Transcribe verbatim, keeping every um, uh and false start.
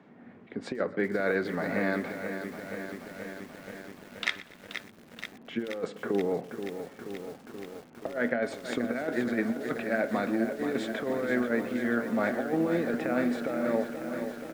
You can see how big that is in my hand. Just cool. Cool, cool, cool. Alright guys, so that is a look at my latest toy right here, my only Italian style